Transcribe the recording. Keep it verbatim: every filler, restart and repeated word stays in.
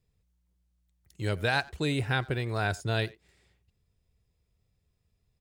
You have that plea happening last night.